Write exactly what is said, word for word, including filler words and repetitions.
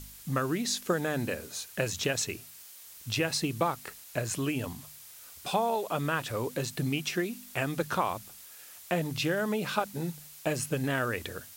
Maurice Fernandez as Jesse, Jesse Buck as Liam, Paul Amato as Dimitri and the cop, and Jeremy Hutton as the narrator.